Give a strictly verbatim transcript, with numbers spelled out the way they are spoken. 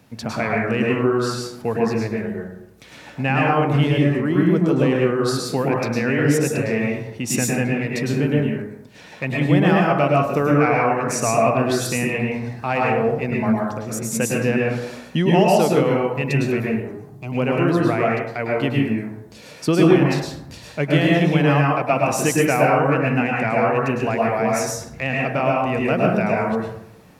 to hire laborers for his vineyard. Now when he had agreed with the laborers for a denarius a day, he sent them into the vineyard. And he went out about the third hour and saw others standing idle in the marketplace, and said to them, "You also go into the vineyard, and whatever is right I will give you." So they went. Again he went out about the sixth hour and the ninth hour and did likewise, and about the eleventh hour